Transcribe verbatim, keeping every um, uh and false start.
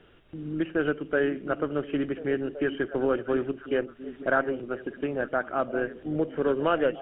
Myślę, że tutaj na pewno chcielibyśmy jeden z pierwszych powołać wojewódzkie rady inwestycyjne, tak aby móc rozmawiać